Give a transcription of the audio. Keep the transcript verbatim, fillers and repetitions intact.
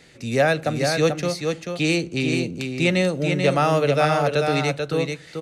actividad del C A M dieciocho que eh, tiene un tiene llamado un verdad a trato directo, directo